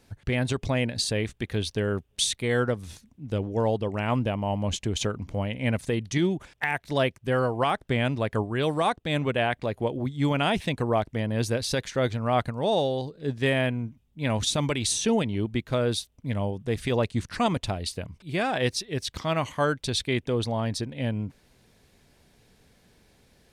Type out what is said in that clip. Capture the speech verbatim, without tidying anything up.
Bands are playing it safe because they're scared of the world around them almost to a certain point. And if they do act like they're a rock band, like a real rock band would act, like what we, you and I think a rock band is, that sex, drugs, and rock and roll, then you know, somebody's suing you because, you know, they feel like you've traumatized them. Yeah, it's it's kind of hard to skate those lines and, and